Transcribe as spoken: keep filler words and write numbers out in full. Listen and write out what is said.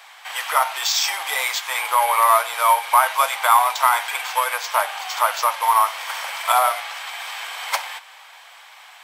You've got this shoegaze thing going on, you know, My Bloody Valentine, Pink Floyd type type stuff going on. Um,